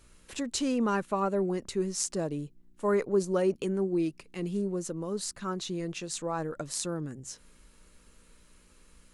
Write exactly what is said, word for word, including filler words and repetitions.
After tea my father went to his study, for it was late in the week, and he was a most conscientious writer of sermons.